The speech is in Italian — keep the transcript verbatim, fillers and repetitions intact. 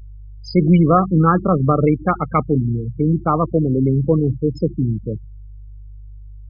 Seguiva un'altra sbarretta a capolino, che indicava come l'elenco non fosse finito.